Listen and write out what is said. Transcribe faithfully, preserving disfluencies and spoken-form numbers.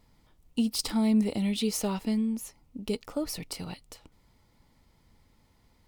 Each time the energy softens, get closer to it.